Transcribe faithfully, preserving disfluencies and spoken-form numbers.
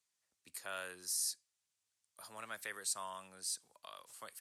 because one of my favorite songs, uh,